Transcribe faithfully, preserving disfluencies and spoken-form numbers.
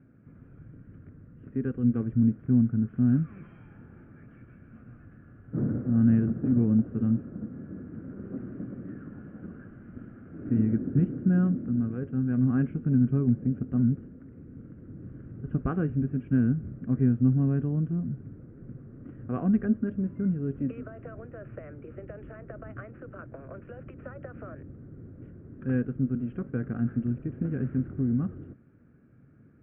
Ich sehe da drin, glaube ich, Munition. Kann das sein? Ah ne, das ist über uns, verdammt. Okay, hier gibt es nichts mehr. Dann mal weiter. Wir haben noch einen Schuss in dem Betäubungsding, verdammt. Das verballer ich ein bisschen schnell. Okay, jetzt nochmal weiter runter. Aber auch eine ganz nette Mission hier. Geh weiter runter, Sam. Die sind anscheinend dabei einzupacken. Uns läuft die Zeit davon. Äh, dass man so die Stockwerke einzeln durchgeht, finde ich eigentlich ganz cool gemacht.